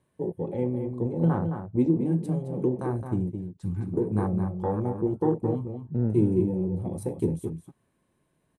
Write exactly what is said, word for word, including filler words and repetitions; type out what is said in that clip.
Của của em có nghĩa là ví dụ như trong Dota thì chẳng hạn đội nào nào có macro tốt đúng không? Ừ. Thì họ sẽ kiểm soát